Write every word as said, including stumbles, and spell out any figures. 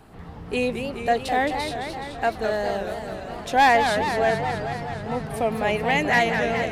If the charge of the trash was moved from my rent, I will